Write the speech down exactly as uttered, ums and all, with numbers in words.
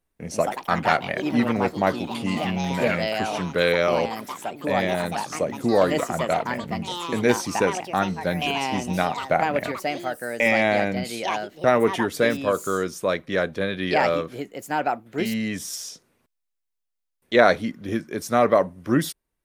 And he's like, I'm Batman. Even with Michael Keaton and Christian Bale. And it's like, who are you? I'm Batman. In this, he says, I'm Vengeance. He's not Batman. Kind of what you were saying, Parker, is like the identity of... Kind of what you were saying, Parker, is like the identity of... It's not about Bruce. He's... Yeah, he. It's not about Bruce